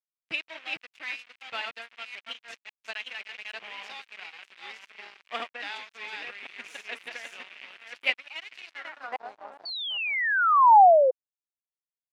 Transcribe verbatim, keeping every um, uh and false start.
People need the trains, but I don't love the heat. But I feel like I'm getting well, yeah, the energy.